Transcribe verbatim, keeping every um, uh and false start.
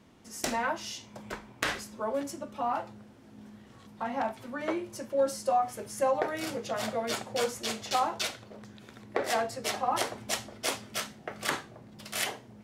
To smash, just throw into the pot. I have three to four stalks of celery, which I'm going to coarsely chop and add to the pot.